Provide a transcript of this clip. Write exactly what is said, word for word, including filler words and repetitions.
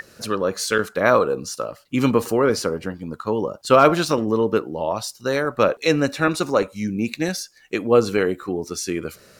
were like surfed out and stuff, even before they started drinking the cola. So I was just a little bit lost there. But in the terms of like uniqueness, it was very cool to see the